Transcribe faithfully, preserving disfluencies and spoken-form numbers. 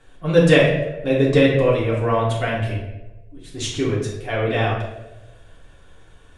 On the deck lay the dead body of Rance Rankin, which the steward carried out.